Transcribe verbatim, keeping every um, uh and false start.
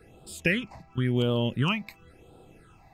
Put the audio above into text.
state. We will yoink.